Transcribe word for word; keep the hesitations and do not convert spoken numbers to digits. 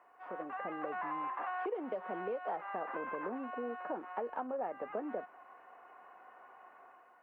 Shirin kallabi, shirin da kan leƙa saƙo da lungu kan al'amura daban-daban.